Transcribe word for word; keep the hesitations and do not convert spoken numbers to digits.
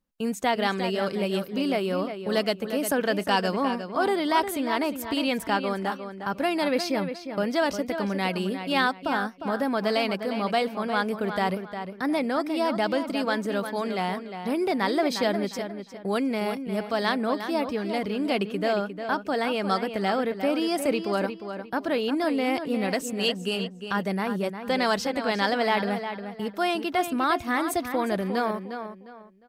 இன்ஸ்டாகிராம்லயோ இல்ல எஃபிலயோ உலகத்துக்கே சொல்றதுக்காகவும் ஒரு ரிலாக்ஸிங்கான எக்ஸ்பீரியன்ஸ்க்காகவும் தான். அப்புறம் இன்னொரு விஷயம், கொஞ்ச வருஷத்துக்கு முன்னாடி என் அப்பா முத முதல்ல எனக்கு மொபைல் போன் வாங்கி கொடுத்தாரு. அந்த Nokia double three one zero போன்ல ரெண்டு நல்ல விஷயம் இருந்துச்சு. ஒண்ணு, எப்பெல்லாம் நோக்கியா டியூன்ல ரிங் அடிக்குதோ அப்பெல்லாம் என் முகத்துல ஒரு பெரிய சிரிப்பு வரும். அப்புறம் இன்னொன்னு, என்னோட ஸ்னேக் கேம். அத நான் எத்தனை வருஷத்துக்கு வேணாலும் விளையாடுவேன். இப்போ என்கிட்ட ஸ்மார்ட் ஹேண்ட்செட் போன் இருந்தும்